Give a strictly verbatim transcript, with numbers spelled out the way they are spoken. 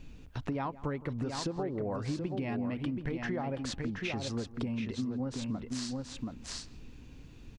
At the outbreak of the Civil War, he began making patriotic speeches that gained enlistments.